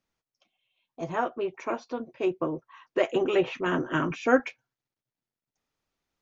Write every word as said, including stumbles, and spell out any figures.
"It helped me trust in people," the Englishman answered.